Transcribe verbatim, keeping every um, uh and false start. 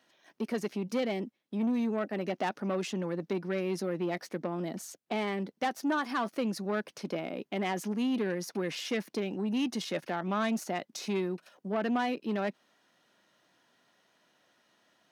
Because if you didn't, you knew you weren't going to get that promotion or the big raise or the extra bonus. And that's not how things work today. And as leaders, we're shifting, we need to shift our mindset to what am I, you know,